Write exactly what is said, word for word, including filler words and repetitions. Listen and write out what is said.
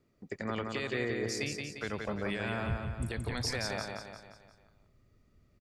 de que no lo quiere, sí, pero cuando ya, ya comencé a